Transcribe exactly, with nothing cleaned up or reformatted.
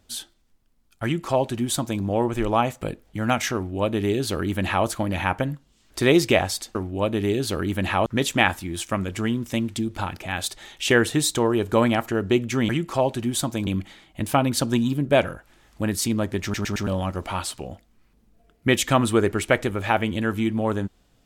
Are you called to do something more with your life, but you're not sure what it is or even how it's going to happen? Today's guest, or what it is or even how, Mitch Matthews from the Dream, Think, Do podcast, shares his story of going after a big dream. Are you called to do something and finding something even better when it seemed like the dream was no longer possible? Mitch comes with a perspective of having interviewed more than